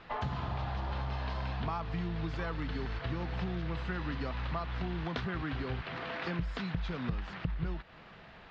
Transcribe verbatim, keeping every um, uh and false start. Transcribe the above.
My view was aerial, your crew inferior, my crew imperial. M C killers, milk